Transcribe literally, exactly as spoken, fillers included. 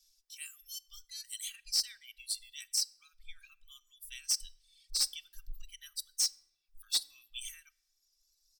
Cowabunga and happy Saturday, dudes and dudettes. Rob here, hopping on real fast to just give a couple quick announcements. First of all, we had a